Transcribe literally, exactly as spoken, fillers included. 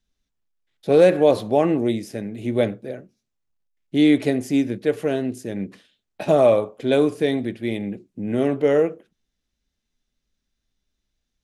So that was one reason he went there. Here you can see the difference in uh, clothing between Nuremberg